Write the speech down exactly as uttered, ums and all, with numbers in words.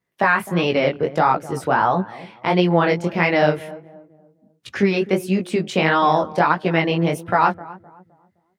fascinated with dogs as well. And he wanted to kind of create this YouTube channel documenting his pro-